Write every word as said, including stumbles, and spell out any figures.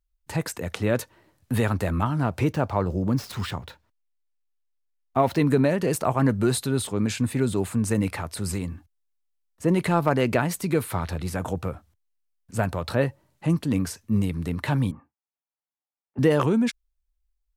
Text erklärt, während der Maler Peter Paul Rubens zuschaut. Auf dem Gemälde ist auch eine Büste des römischen Philosophen Seneca zu sehen. Seneca war der geistige Vater dieser Gruppe. Sein Porträt hängt links neben dem Kamin. Der römische